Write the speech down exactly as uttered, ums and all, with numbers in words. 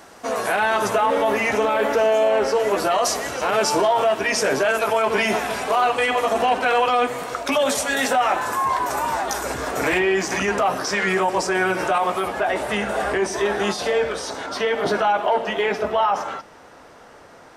Ja, we staan van hier vanuit uh, Zongersels. En dat is Laura Driessen. Zijn er nog mooi op drie. Waarom iemand nog gepakt en dan wordt een close finish daar. Race drieëntachtig zien we hier al passeren. De dame nummer vijftien is in die Schepers. Schepers zit daar op die eerste plaats.